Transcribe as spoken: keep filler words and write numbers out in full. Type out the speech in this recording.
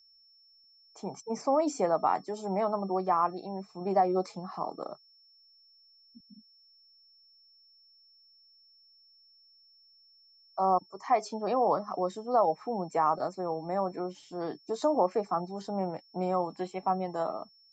挺轻松一些的吧，就是没有那么多压力，因为福利待遇都挺好的。呃，不太清楚，因为我我是住在我父母家的，所以我没有就是就生活费、房租上面没没有这些方面的